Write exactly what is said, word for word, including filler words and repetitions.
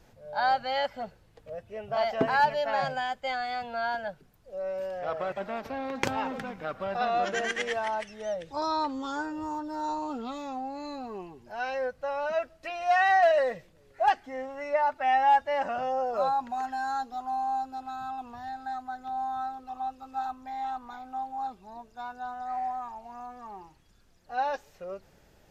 ਆ ਵੇਖ ਆ ਵੀ ਮੈਂ ਲੈ ਤੇ ਆਇਆ ਨਾਲ ਓ ਮਾਨੋ ਨਾ ਆਏ ਤਾਂ ਉੱਠੀਏ ਓ ਕਿਰਿਆ ਪੈਰਾ ਤੇ ਹੋ ਓ ਮਨਾ ਦਲੋਂ ਨਾਲ ਮੈਂ ਨਾ ਮਨੋ ਦਲੋਂ ਨਾ ਮੈਂ ਮੈਨੂੰ ਸੋਤਾ ਨਾ ਆ ਸੁਤ